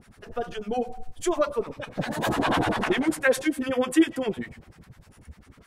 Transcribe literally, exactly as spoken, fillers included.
Pas de jeu de mots sur votre nom. Les moustachus finiront-ils tondus?